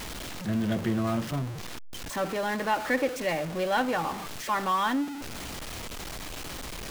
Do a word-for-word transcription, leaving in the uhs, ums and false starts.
Ended up being a lot of fun. Hope you learned about cricket today. We love y'all. Farm on.